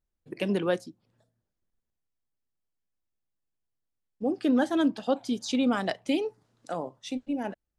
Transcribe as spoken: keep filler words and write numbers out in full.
بكام دلوقتي؟ ممكن مثلًا تحطّي تشيلي معلقتين آه، شيلي معلق